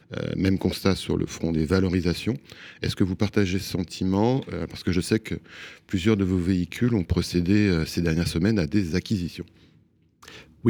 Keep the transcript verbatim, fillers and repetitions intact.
Euh, même constat sur le front des valorisations. Est-ce que vous partagez ce sentiment ? euh, Parce que je sais que plusieurs de vos véhicules ont procédé euh, ces dernières semaines à des acquisitions.